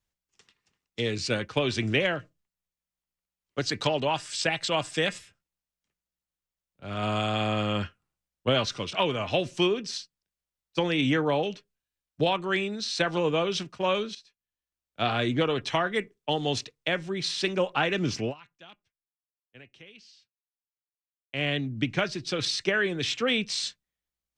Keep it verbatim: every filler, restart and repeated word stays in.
is uh, closing there. What's it called? Off Saks off Fifth. Uh, what else closed? Oh, the Whole Foods. It's only a year old. Walgreens, several of those have closed. Uh, you go to a Target, almost every single item is locked up in a case. And because it's so scary in the streets,